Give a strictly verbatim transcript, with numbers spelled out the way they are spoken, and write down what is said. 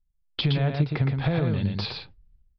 Genetic component.